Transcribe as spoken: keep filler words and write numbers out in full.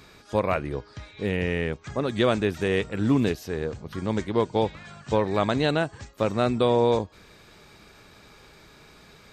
por radio. Eh, bueno, llevan desde el lunes, eh, si no me equivoco, por la mañana. Fernando